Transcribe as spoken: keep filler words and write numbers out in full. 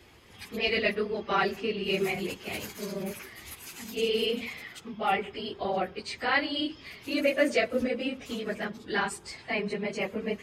मेरे लड्डू गोपाल के लिए मैं लेके आई हूँ ये बाल्टी और पिचकारी। ये मेरे पास जयपुर में भी थी, मतलब लास्ट टाइम जब मैं जयपुर में